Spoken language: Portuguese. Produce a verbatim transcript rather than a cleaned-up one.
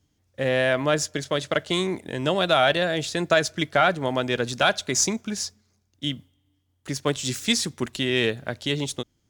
É, mas principalmente para quem não é da área, a gente tentar explicar de uma maneira didática e simples e principalmente difícil, porque aqui a gente não